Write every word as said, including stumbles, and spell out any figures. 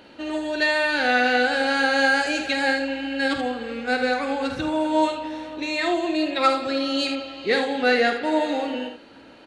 أولئك أنهم مبعوثون ليوم عظيم يوم يقوم